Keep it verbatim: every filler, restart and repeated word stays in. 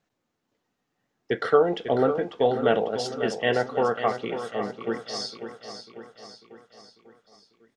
The current the Olympic current gold medalist is Anna Korakaki from Greece.